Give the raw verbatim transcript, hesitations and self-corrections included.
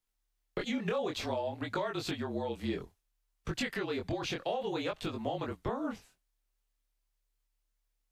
But you know it's wrong regardless of your worldview, particularly abortion all the way up to the moment of birth.